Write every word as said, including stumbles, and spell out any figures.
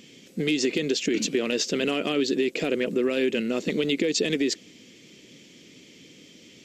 music industry, to be honest. I mean, I, I was at the Academy up the road, and I think when you go to any of these